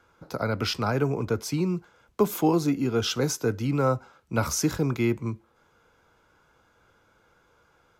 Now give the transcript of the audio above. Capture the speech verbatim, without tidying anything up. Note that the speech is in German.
einer Beschneidung unterziehen, bevor sie ihre Schwester Dina nach Sichem geben.